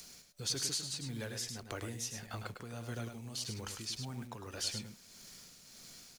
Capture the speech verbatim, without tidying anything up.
Los sexos son similares en apariencia, aunque puede haber algunos dimorfismo en coloración.